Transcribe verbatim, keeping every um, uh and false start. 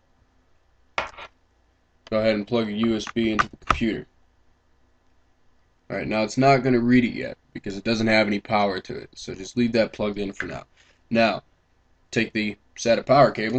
Go ahead and plug a U S B into the computer. Alright, now it's not going to read it yet because it doesn't have any power to it. So just leave that plugged in for now. Now, take the SATA power cable